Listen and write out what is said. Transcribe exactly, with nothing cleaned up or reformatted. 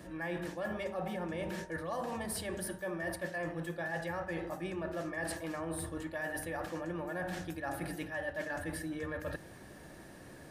Night one में अभी हमें रॉ वुमेन्स चैंपियनशिप का मैच का टाइम हो चुका है, जहाँ पे अभी मतलब मैच अनाउंस हो चुका है। जैसे आपको मालूम होगा ना कि ग्राफिक्स दिखाया जाता है, ग्राफिक्स ये हमें पता